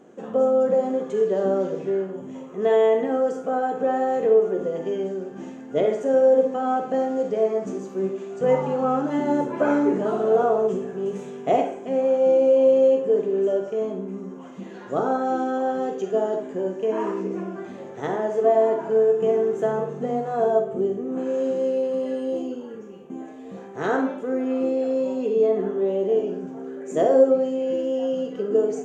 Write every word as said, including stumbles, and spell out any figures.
A board and a two dollar bill, and I know a spot right over the hill. There's soda pop and the dance is free, so if you wanna have fun, come along with me. Hey, hey, good looking, what you got cooking? How's about cooking something up with me? I'm free and ready, so we can go